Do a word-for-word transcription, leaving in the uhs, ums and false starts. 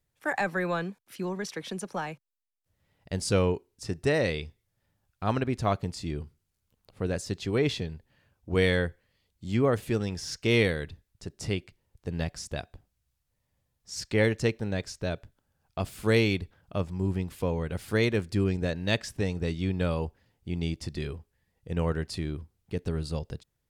For everyone, fuel restrictions apply. And so today, I'm going to be talking to you for that situation where you are feeling scared to take the next step. Scared to take the next step, afraid of moving forward, afraid of doing that next thing that you know you need to do in order to get the result that